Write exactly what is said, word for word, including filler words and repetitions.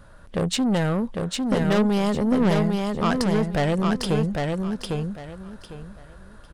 Don't you know? Don't you know? That no man in the land ought to live better than the king. Better than the king.